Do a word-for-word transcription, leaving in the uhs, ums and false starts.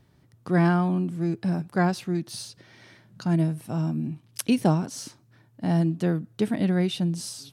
ground root, uh, grassroots kind of um, ethos, and there are different iterations